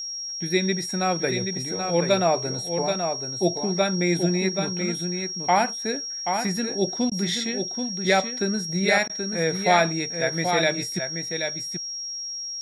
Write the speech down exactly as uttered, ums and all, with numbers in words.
düzeyinde bir sınav da yapılıyor. Bir sınav oradan aldığınız puan, oradan aldığınız okuldan mezuniyet okuldan notunuz, mezuniyet notunuz artı, artı sizin okul dışı, sizin okul dışı yaptığınız diğer, yaptığınız e, diğer faaliyetler, e, mesela faaliyetler, bir mesela bir